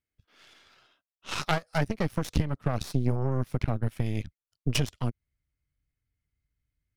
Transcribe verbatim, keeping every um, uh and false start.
I, I think I first came across your photography just on